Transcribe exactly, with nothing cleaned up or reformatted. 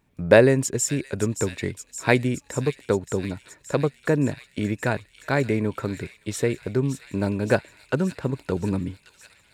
Balance ꯑꯁꯤ ꯑꯗꯨꯝ ꯇꯧꯖꯩ ꯍꯥꯏꯗꯤ ꯊꯕꯛ ꯇꯧ ꯇꯧꯅ ꯊꯕꯛ ꯀꯟꯅ ꯏꯔꯤꯀꯥꯟ ꯀꯥꯏꯗꯩꯅꯣ ꯈꯪꯗꯦ ꯏꯁꯩ ꯑꯗꯨꯝ ꯉꯪꯉꯒ ꯑꯗꯨꯝ ꯊꯕꯛ ꯇꯧꯕ ꯉꯝꯃꯤ꯫